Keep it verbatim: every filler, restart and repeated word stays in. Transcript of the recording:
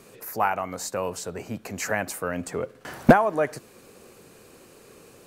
flat on the stove so the heat can transfer into it. Now I'd like to